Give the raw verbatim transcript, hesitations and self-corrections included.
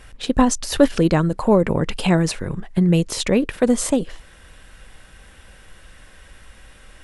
She passed swiftly down the corridor to Kara's room and made straight for the safe.